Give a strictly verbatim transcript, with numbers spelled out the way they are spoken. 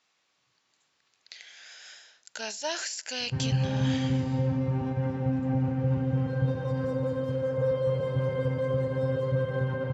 казахское кино.